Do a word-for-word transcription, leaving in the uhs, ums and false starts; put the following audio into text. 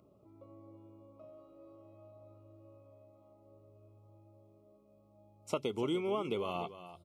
さてボリュームワンでは